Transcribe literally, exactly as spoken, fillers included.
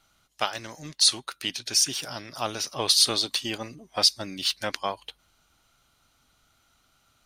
Bei einem Umzug bietet es sich an, alles auszusortieren, was man nicht mehr braucht.